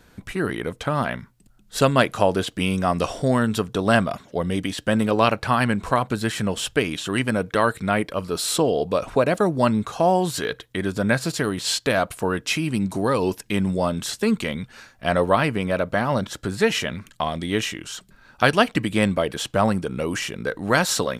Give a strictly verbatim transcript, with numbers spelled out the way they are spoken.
period of time. Some might call this being on the horns of dilemma, or maybe spending a lot of time in propositional space, or even a dark night of the soul, but whatever one calls it, it is a necessary step for achieving growth in one's thinking and arriving at a balanced position on the issues. I'd like to begin by dispelling the notion that wrestling